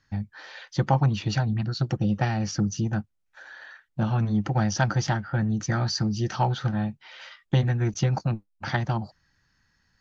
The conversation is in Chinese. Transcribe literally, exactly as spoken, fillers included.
就包括你学校里面都是不给带手机的。然后你不管上课下课，你只要手机掏出来，被那个监控拍到，